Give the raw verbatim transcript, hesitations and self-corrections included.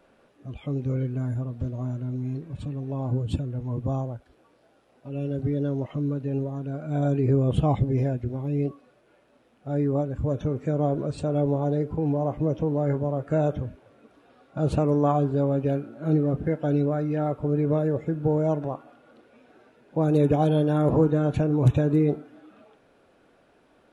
الحمد لله رب العالمين، وصلى الله وسلم وبارك على نبينا محمد وعلى آله وصحبه أجمعين. أيها الإخوة الكرام، السلام عليكم ورحمة الله وبركاته. أسأل الله عز وجل أن يوفقني وإياكم لما يحب ويرضى، وأن يجعلنا هداة مهتدين.